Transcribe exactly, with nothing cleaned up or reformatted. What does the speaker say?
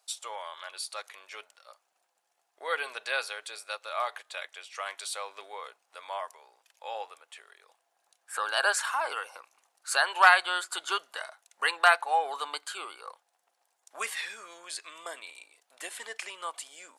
storm and is stuck in Jeddah. Word in the desert is that the architect is trying to sell the wood, the marble, all the material. So let us hire him. Send riders to Jeddah. Bring back all the material. With whose money? Definitely not you.